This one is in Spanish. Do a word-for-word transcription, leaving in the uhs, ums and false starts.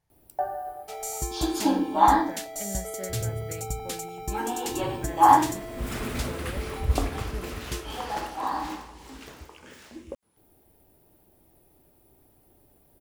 Se encuentra en las selvas de Bolivia, Brasil,